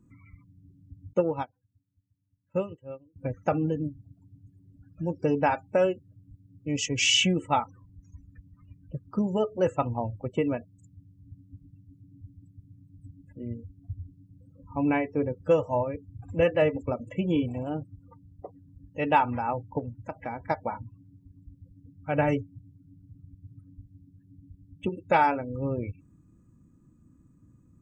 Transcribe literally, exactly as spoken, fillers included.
tu hành hướng thượng về tâm linh, muốn tự đạt tới những sự siêu phàm để cứu vớt lấy phần hồn của chính mình. Thì hôm nay tôi được cơ hội đến đây một lần thứ nhì nữa để đàm đạo cùng tất cả các bạn. Ở đây chúng ta là người